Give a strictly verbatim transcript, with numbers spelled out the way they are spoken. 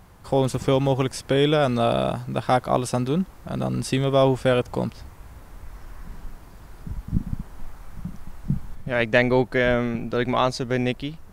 Gewoon zoveel mogelijk spelen en uh, daar ga ik alles aan doen. En dan zien we wel hoe ver het komt. Ja, ik denk ook um, dat ik me aansluit bij Nicky.